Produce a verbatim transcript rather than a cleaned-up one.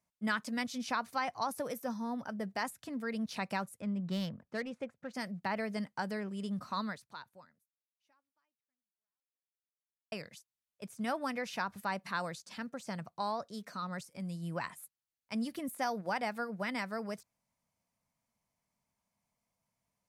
Not to mention, Shopify also is the home of the best converting checkouts in the game, thirty-six percent better than other leading commerce platforms. Shopify buyers. It's no wonder Shopify powers ten percent of all e-commerce in the U S. And you can sell whatever, whenever with